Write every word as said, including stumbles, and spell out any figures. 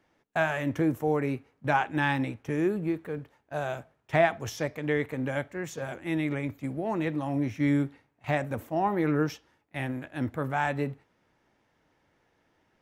uh, in two forty point ninety-two. You could uh, tap with secondary conductors uh, any length you wanted, as long as you had the formulas and, and provided